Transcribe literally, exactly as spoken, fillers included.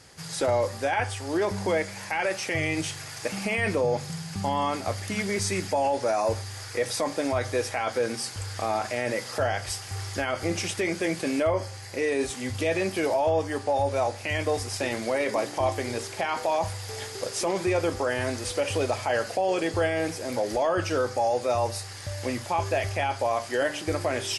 So that's real quick how to change the handle on a P V C ball valve if something like this happens uh, and it cracks. Now, interesting thing to note is you get into all of your ball valve handles the same way by popping this cap off, but some of the other brands, especially the higher quality brands and the larger ball valves, when you pop that cap off, you're actually going to find a